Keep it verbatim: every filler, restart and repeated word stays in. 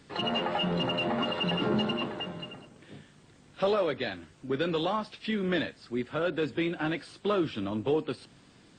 Hello again. Within the last few minutes, we've heard there's been an explosion on board the